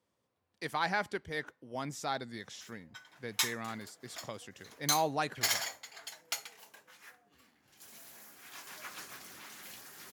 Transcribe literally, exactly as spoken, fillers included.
if I have to pick one side of the extreme that Dayron is, is closer to, in all likelihood.